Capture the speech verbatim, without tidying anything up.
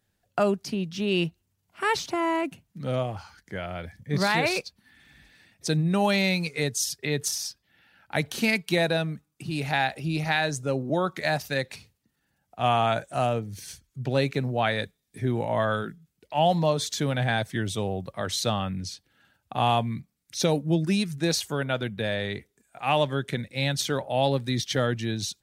O T G hashtag. Oh, God. It's right? just, it's annoying. It's, it's, I can't get him. He ha- he has the work ethic uh, of Blake and Wyatt, who are almost two and a half years old, our sons. Um, so we'll leave this for another day. Oliver can answer all of these charges